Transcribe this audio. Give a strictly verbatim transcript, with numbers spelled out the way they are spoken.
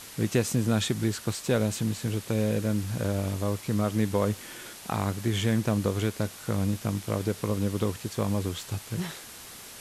vytěsnit z naší blízkosti, ale já si myslím, že to je jeden velký marný boj. A když je jim tam dobře, tak oni tam pravděpodobně budou chtít s váma zůstat.